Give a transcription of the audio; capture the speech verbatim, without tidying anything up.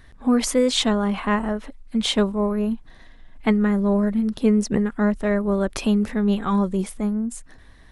Horses shall I have, and chivalry, and my lord and kinsman Arthur will obtain for me all these things.